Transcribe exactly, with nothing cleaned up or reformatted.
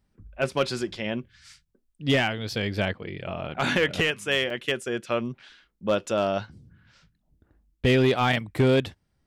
as much as it can. Yeah, I'm gonna say exactly. Uh, I can't uh, say I can't say a ton, but uh, Bailey, I am good.